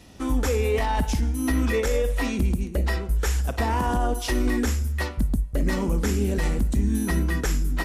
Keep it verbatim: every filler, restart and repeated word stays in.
The way I truly feel about you, you know I really do.